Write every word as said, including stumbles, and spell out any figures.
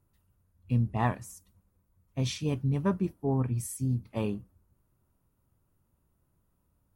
embarrassed, as she had never before received a